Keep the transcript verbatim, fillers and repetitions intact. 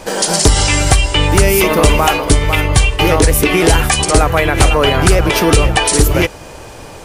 Viejito, hermano. diez, trece kilas, toda la vaina que apoyan. diez, bichulo.